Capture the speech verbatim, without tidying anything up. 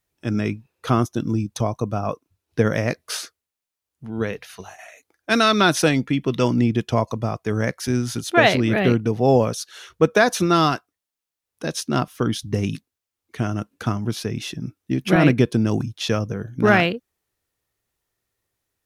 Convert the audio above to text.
and they constantly talk about their ex, red flag. And I'm not saying people don't need to talk about their exes, especially right, if right. they're divorced, but that's not, that's not first date kind of conversation. You're trying right. to get to know each other. Not, right.